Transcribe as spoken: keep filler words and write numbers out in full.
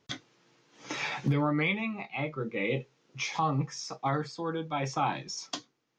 The remaining aggregate chunks are sorted by size.